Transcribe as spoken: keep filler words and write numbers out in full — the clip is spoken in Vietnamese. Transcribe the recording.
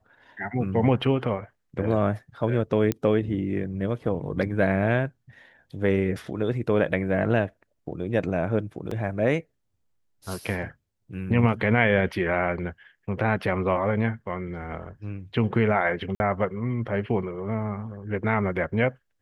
Khá Ừ, một có một chút thôi. đúng Đấy. rồi, không, nhưng mà tôi tôi thì nếu mà kiểu đánh giá về phụ nữ thì tôi lại đánh giá là phụ nữ Nhật là hơn phụ nữ Hàn đấy. Ok, nhưng Ừ, mà cái này là chỉ là chúng ta chém gió thôi nhé, còn uh, ừ, chung quy lại chúng ta vẫn thấy phụ nữ ờ, Việt Nam là đẹp nhất.